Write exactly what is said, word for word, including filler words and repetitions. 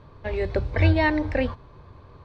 YouTube Rian Krik.